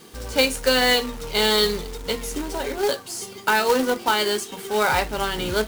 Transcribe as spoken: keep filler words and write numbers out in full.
Tastes good, and it smooths out your lips. I always apply this before I put on any lip